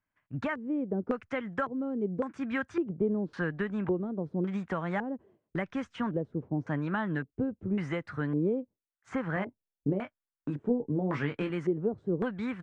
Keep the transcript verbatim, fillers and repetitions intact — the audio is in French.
Gavé d'un cocktail d'hormones et d'antibiotiques, dénonce Denis Baumin dans son éditorial, la question de la souffrance animale ne peut plus être niée. C'est vrai, mais il faut manger. Et les éleveurs se rebivent